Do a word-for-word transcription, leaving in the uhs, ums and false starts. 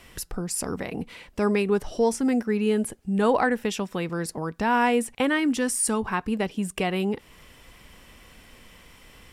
per serving. They're made with wholesome ingredients, no artificial flavors or dyes, and I'm just so happy that he's getting